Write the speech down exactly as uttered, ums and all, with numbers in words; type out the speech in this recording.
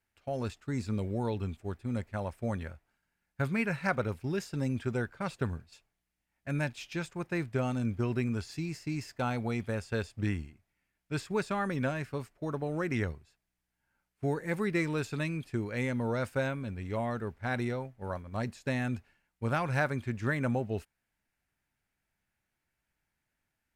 tallest trees in the world in Fortuna, California, have made a habit of listening to their customers. And that's just what they've done in building the C C Skywave S S B, the Swiss Army knife of portable radios. For everyday listening to A M or F M in the yard or patio or on the nightstand without having to drain a mobile